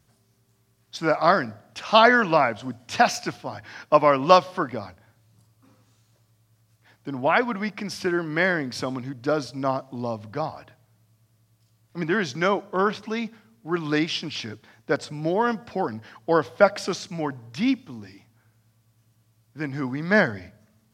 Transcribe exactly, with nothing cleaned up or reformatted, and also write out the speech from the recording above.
so that our entire lives would testify of our love for God, then why would we consider marrying someone who does not love God? I mean, there is no earthly relationship that's more important or affects us more deeply than who we marry.